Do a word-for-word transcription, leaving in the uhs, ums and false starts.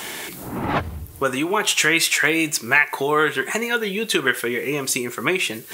Whether you watch Trace Trades, Matt Kors, or any other YouTuber for your A M C information,